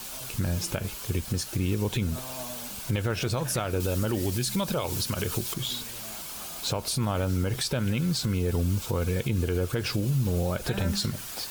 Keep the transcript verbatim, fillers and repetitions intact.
med sterkt rytmisk driv og tyngde. Men i første sats er det det melodiske materialet som er i fokus. Satsen har en mørk stemning som gir rom for indre refleksjon og ettertenksomhet.